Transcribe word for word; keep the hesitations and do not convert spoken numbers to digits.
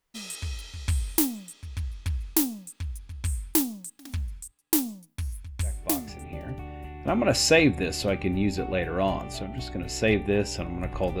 Checkbox in here. And I'm going to save this so I can use it later on. So I'm just going to save this and I'm going to call this